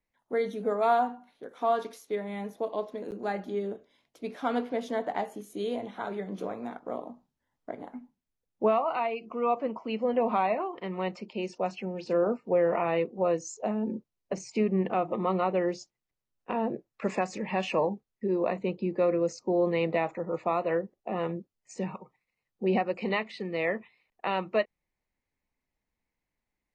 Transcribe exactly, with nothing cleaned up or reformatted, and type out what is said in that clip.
Where did you grow up, your college experience, what ultimately led you to become a commissioner at the S E C, and how you're enjoying that role right now? Well, I grew up in Cleveland, Ohio, and went to Case Western Reserve, where I was um, a student of, among others, um, Professor Heschel, who I think you go to a school named after her father. Um, so we have a connection there. Um, but